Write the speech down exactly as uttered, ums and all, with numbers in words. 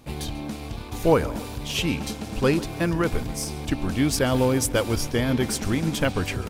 foil, sheet, plate, and ribbons to produce alloys that withstand extreme temperature